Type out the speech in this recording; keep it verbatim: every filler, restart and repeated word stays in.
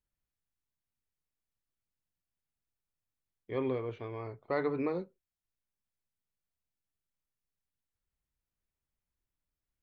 يلا يا باشا، أنا معاك. في حاجة في دماغك؟